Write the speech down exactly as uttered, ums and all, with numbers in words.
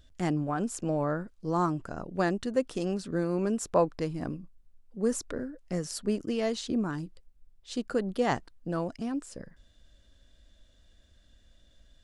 And once more Lanka went to the king's room and spoke to him. Whisper as sweetly as she might, she could get no answer.